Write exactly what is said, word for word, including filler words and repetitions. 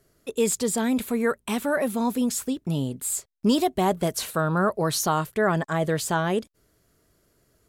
is designed for your ever-evolving sleep needs. Need a bed that's firmer or softer on either side?